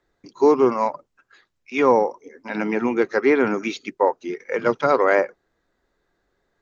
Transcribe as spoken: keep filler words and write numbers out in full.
corrono, io nella mia lunga carriera ne ho visti pochi e Lautaro è